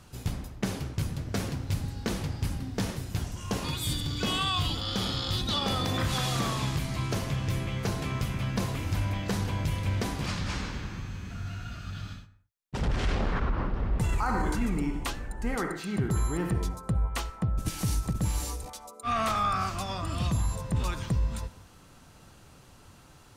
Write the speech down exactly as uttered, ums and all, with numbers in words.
I'm what you need. Derek Jeter driven.